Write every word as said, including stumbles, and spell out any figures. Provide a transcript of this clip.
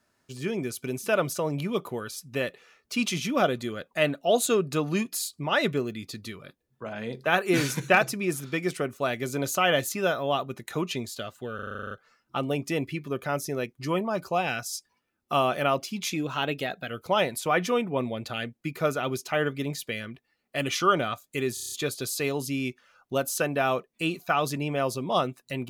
doing this, but instead I'm selling you a course that teaches you how to do it and also dilutes my ability to do it. Right. That is, that to me is the biggest red flag. As an aside, I see that a lot with the coaching stuff where on LinkedIn, people are constantly like, join my class uh, and I'll teach you how to get better clients. So I joined one one time because I was tired of getting spammed. And sure enough, it is just a salesy, let's send out eight thousand emails a month and